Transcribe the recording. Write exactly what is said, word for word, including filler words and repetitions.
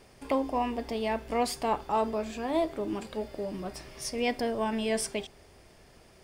Mortal Kombat я просто обожаю игру Mortal Kombat. Советую вам ее скачать.